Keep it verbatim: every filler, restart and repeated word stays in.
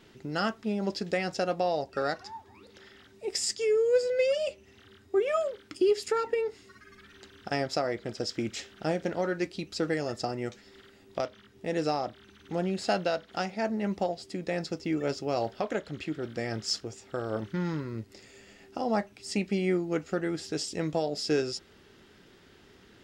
Not being able to dance at a ball, correct? Excuse me? Were you eavesdropping? I am sorry, Princess Peach. I have been ordered to keep surveillance on you. But it is odd. When you said that, I had an impulse to dance with you as well. How could a computer dance with her? Hmm. How my C P U would produce this impulse is...